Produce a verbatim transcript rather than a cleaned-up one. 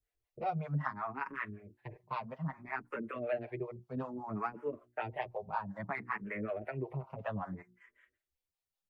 ก็มีปัญหาว่าอ่านอ่านไม่ทันนะครับส่วนตัวเวลาไปดูไปดูหรือว่าพวกซาวด์แทร็กผมอ่านไม่ค่อยทันเลยแบบว่าต้องดูภาคไทยตลอดเลย